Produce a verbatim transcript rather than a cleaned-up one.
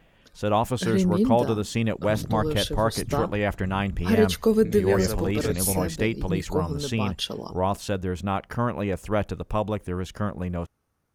Said officers were called to the scene at West Marquette Park at shortly after nine p.m. Peoria Police and Illinois State Police were on the scene. Roth said there's not currently a threat to the public. There is currently no